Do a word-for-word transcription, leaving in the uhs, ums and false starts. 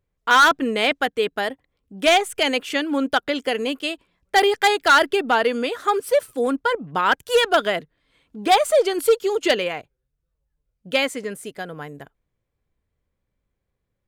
آپ نئے پتے پر گیس کنکشن منتقل کرنے کے طریقہ کار کے بارے میں ہم سے فون پر بات کیے بغیر گیس ایجنسی کیوں چلے آئے؟ (گیس ایجنسی کا نمائندہ)